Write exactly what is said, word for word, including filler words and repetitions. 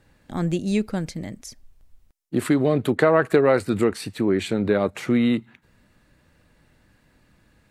on the E U continent. If we want to characterize the drug situation, there are three